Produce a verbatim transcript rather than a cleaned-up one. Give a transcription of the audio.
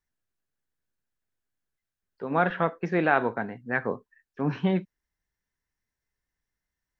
তোমার সবকিছুই লাভ ওখানে, দেখো। তুমি